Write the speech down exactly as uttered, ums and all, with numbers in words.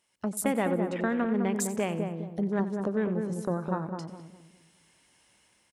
I said I would return on the next day, and left the room with a sore heart.